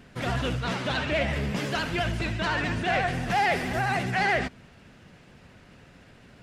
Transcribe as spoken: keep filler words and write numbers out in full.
Кажут нам заметь, забьет всегда лицей. Эй, эй, эй!